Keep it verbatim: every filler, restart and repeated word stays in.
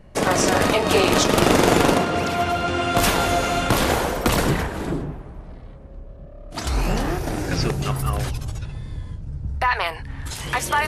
Suppressor engaged. Batman, I've spotted